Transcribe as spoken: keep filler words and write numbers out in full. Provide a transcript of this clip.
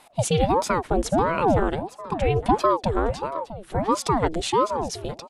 He seated himself once more and yawning. The dream continued to haunt him, for he still had the shoes on his feet.